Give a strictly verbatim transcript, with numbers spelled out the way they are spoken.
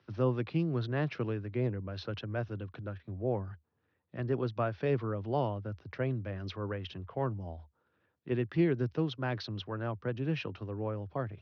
though the king was naturally the gainer by such a method of conducting war, and it was by favor of law that the train bands were raised in Cornwall, it appeared that those maxims were now prejudicial to the royal party.